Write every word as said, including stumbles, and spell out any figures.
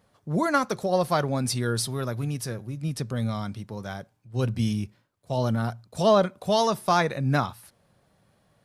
we're not the qualified ones here. So we were like, we need to, we need to bring on people that would be quali- quali- qualified enough